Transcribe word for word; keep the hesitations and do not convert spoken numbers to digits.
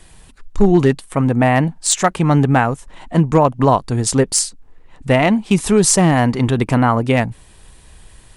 pulled it from the man, struck him on the mouth, and brought blood to his lips. Then he threw sand into the canal again.